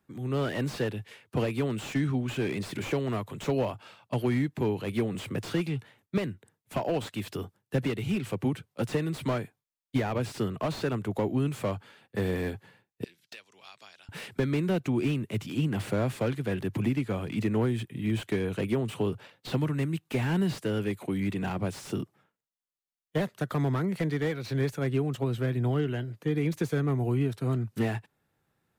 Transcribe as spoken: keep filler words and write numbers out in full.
hundrede ansatte på regionens sygehuse, institutioner og kontorer og ryge på regionens matrikel, men fra årsskiftet, der bliver det helt forbudt at tænde en smøg i arbejdstiden, også selvom du går uden for øh, der, hvor du arbejder. Men mindre du er en af de enogfyrre folkevalgte politikere i det nordjyske regionsråd, så må du nemlig gerne stadigvæk ryge i din arbejdstid. Ja, der kommer mange kandidater til næste regionsrådsvalg i Nordjylland. Det er det eneste sted, man må ryge efterhånden. Ja.